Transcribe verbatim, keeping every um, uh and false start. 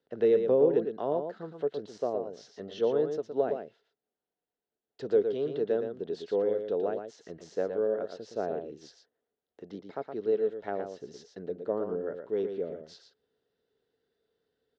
and they abode in all comfort and solace and joyance of life, till there came to them the destroyer of delights and severer of societies, the depopulator of palaces and the garnerer of graveyards.